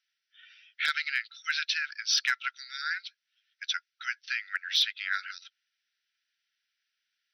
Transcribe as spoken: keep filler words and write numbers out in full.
Having an inquisitive and skeptical mind, it's a good thing when you're seeking out help.